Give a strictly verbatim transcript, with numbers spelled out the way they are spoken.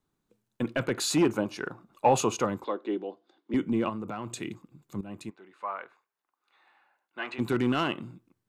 An epic sea adventure, also starring Clark Gable, Mutiny on the Bounty from nineteen thirty-five. nineteen thirty-nine,